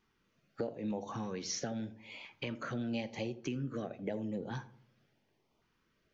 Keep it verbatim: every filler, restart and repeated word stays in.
Gọi một hồi xong em không nghe thấy tiếng gọi đâu nữa